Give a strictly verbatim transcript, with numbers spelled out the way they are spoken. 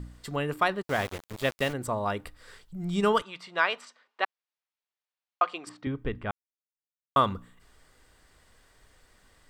She wanted to fight the dragon. And Jeff Dennon's all like, you know what, you two knights? That's fucking stupid, guys. Um,